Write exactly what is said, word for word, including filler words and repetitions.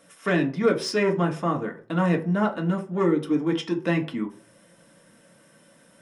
Friend, you have saved my father, and I have not enough words with which to thank you.